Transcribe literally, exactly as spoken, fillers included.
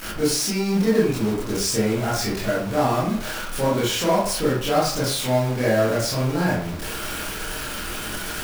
The sea didn't look the same as it had done, for the shocks were just as strong there as on land.